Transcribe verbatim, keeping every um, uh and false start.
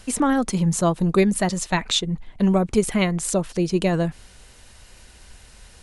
He smiled to himself in grim satisfaction and rubbed his hands softly together.